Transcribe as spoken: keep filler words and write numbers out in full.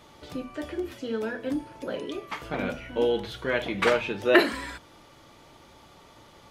Keep the concealer in place. What kind of old scratchy brush is that?